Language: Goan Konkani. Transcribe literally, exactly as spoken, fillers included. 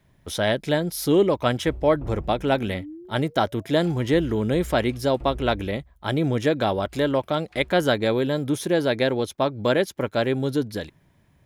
वेवसायांतल्यान स लोकांचें पोट भरपाक लागलें आनी तातूंतल्यान म्हजें लोनय फारीक जावपाक लागलें आनी म्हज्या गांवांतल्या लोकांक एका जाग्यावयल्यान दुसऱ्या जाग्यार वचपाक बरेच प्रकारे मजत जाली.